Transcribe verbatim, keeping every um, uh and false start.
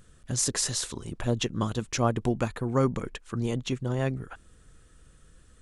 As successfully, Paget might have tried to pull back a rowboat from the edge of Niagara.